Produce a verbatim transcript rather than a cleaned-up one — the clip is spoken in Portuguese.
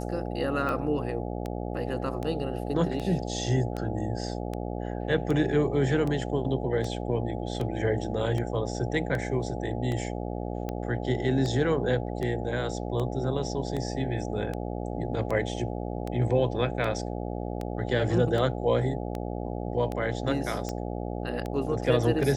e ela morreu. Aí ela tava bem grande, fiquei Não triste. acredito nisso. É por eu, eu geralmente quando eu converso com amigos sobre jardinagem, eu falo, você tem cachorro, você tem bicho? Porque eles geram, é porque né, as plantas elas são sensíveis, né, na parte de em volta na casca, porque a vida Uhum. dela corre boa parte na Isso. casca, É, os tanto que elas nutrientes vão eles